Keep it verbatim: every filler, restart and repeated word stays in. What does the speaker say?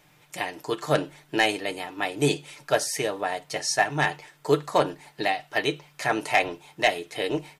การขุดค้นในระยะใหม่นี้ก็เชื่อว่าจะสามารถขุดค้นและผลิตคำแท่งได้ถึง